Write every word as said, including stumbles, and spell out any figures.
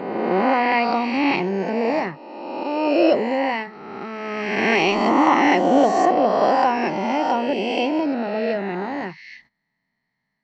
hai con hàm tâm lý à? Ví dụ như là mẹ cũng hỏi, mẹ cũng lục sách lục vở con, mẹ cũng thấy con có điểm kém đó, nhưng mà bây giờ mẹ nói là